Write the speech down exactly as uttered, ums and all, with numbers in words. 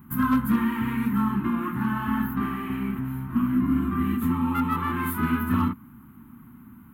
Today the Lord hath made, I will rejoice, lift up